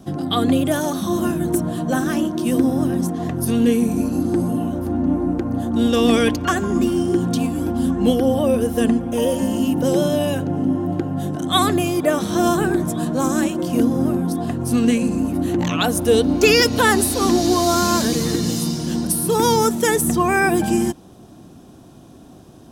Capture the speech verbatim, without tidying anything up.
I need a heart like yours to live. Lord, I need you more than ever. I need a heart like yours to live. As the deep and slow waters, my soul thirsts for you.